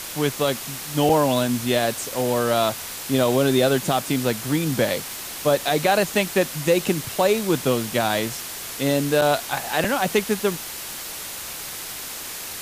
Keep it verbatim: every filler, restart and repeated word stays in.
with like New Orleans yet, or uh, you know, one of the other top teams like Green Bay. But I got to think that they can play with those guys, and uh, I, I don't know. I think that the